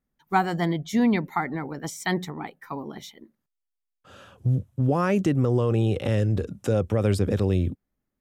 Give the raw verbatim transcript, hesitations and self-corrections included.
rather than a junior partner with a center-right coalition. Why did Meloni and the Brothers of Italy